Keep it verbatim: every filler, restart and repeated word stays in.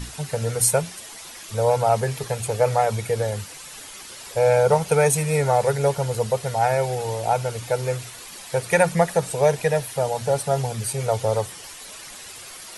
كان يوم السبت، اللي هو ما قابلته كان شغال معايا قبل كده يعني. آه رحت بقى يا سيدي مع الراجل اللي هو كان مظبطني معاه، وقعدنا نتكلم. كانت كده في مكتب صغير كده في منطقة اسمها المهندسين، لو تعرف.